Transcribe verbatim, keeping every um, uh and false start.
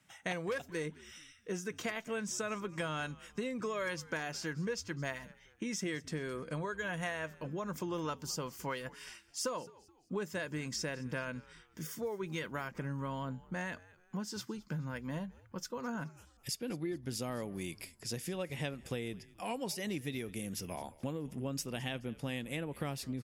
And with me is the cackling son of a gun, the inglorious bastard, Mister Matt. He's here too, and we're going to have a wonderful little episode for you. So, with that being said and done, before we get rocking and rolling, Matt, what's this week been like, man? What's going on? It's been a weird, bizarro week, because I feel like I haven't played almost any video games at all. One of the ones that I have been playing, Animal Crossing New